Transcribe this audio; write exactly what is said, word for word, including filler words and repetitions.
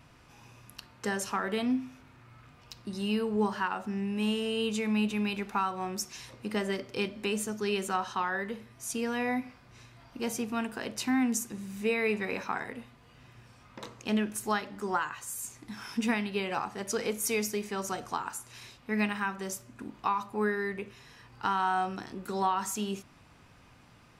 does harden, you will have major, major, major problems because it, it basically is a hard sealer. I guess if you want to call it, it turns very, very hard. And it's like glass. I'm trying to get it off. That's what it seriously feels like, glass. You're gonna have this awkward, um, glossy